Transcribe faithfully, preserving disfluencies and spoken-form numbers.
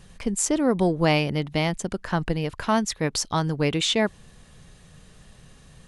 considerable way in advance of a company of conscripts on the way to Cher.